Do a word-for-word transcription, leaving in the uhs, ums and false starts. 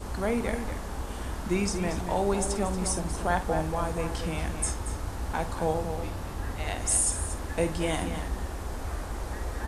greater. These men always tell me some crap on why they can't. I call S again.